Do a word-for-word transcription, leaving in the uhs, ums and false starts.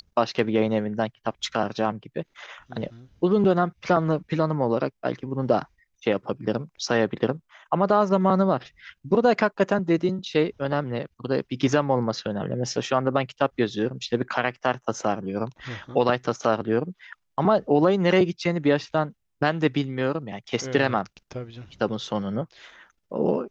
başka bir yayın evinden kitap çıkaracağım gibi. Hı Hani hı. uzun dönem planlı planım olarak belki bunu da şey yapabilirim, sayabilirim. Ama daha zamanı var. Burada hakikaten dediğin şey önemli. Burada bir gizem olması önemli. Mesela şu anda ben kitap yazıyorum. İşte bir karakter tasarlıyorum. Hı hı. Olay tasarlıyorum. Ama olayın nereye gideceğini bir açıdan ben de bilmiyorum yani Evet, kestiremem tabii canım. kitabın sonunu. O